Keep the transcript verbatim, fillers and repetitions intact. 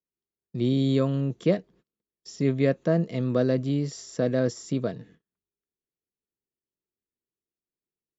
Lee Yong Kiat, Sylvia Tan and Balaji Sadasivan